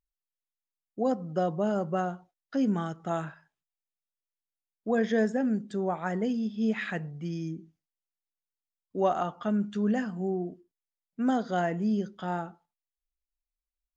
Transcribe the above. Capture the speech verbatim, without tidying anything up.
والضباب قماطه وجزمت عليه حدي وأقمت له مغاليق